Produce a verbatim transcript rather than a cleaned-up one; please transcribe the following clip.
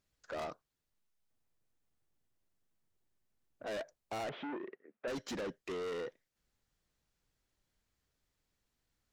か。あ、あ、ひ、第一代って、